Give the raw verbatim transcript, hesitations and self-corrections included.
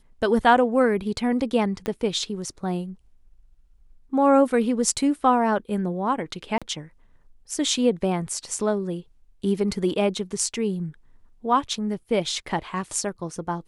but without a word he turned again to the fish he was playing. Moreover, he was too far out in the water to catch her, so she advanced slowly, even to the edge of the stream, watching the fish cut half circles about